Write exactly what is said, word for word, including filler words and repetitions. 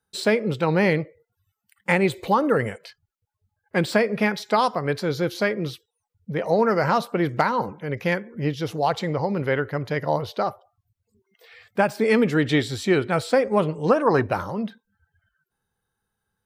Satan's domain, and he's plundering it. And Satan can't stop him. It's as if Satan's the owner of the house, but he's bound, and he can't, he's just watching the home invader come take all his stuff. That's the imagery Jesus used. Now, Satan wasn't literally bound.